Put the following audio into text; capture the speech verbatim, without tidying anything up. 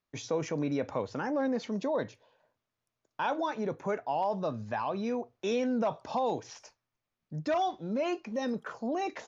your social media posts, and I learned this from George, I want you to put all the value in the post. Don't make them click